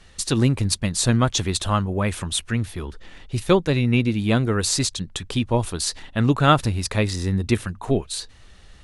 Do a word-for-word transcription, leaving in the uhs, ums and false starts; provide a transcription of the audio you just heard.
Mister Lincoln spent so much of his time away from Springfield, he felt that he needed a younger assistant to keep office and look after his cases in the different courts.